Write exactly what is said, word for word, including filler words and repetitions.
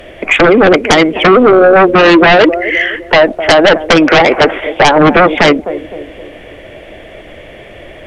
actually, when it came through. We were all very worried, but uh, that's been great. That's, uh, we've also